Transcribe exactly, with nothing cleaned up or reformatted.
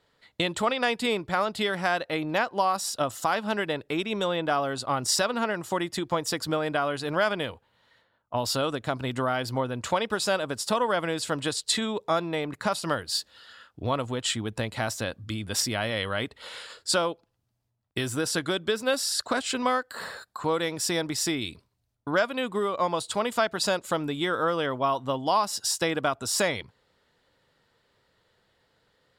In twenty nineteen, Palantir had a net loss of five hundred eighty million dollars on seven hundred forty-two point six million dollars in revenue. Also, the company derives more than twenty percent of its total revenues from just two unnamed customers, one of which you would think has to be the C I A, right? So, is this a good business? Question mark. Quoting C N B C. Revenue grew almost twenty-five percent from the year earlier, while the loss stayed about the same.